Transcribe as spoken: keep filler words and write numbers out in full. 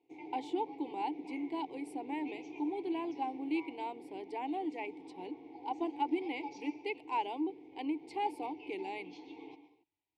अशोक कुमार, जिनका ओहि समयमे कुमुदलाल गाङ्गुलीक नामसँ जानल जाइत छल, अपन अभिनय वृत्तिक आरम्भ अनिच्छासँ केलनि।